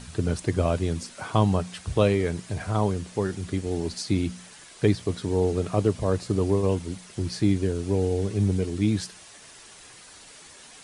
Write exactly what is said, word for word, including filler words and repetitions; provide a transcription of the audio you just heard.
domestic audience, how much play and, and how important people will see Facebook's role in other parts of the world. We, we see their role in the Middle East.